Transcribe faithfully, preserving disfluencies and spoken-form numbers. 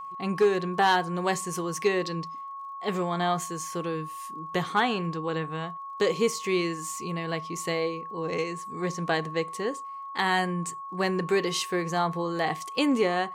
and good and bad, and the West is always good, and everyone else is sort of behind or whatever. But history is, you know, like you say, always written by the victors. And when the British, for example, left India,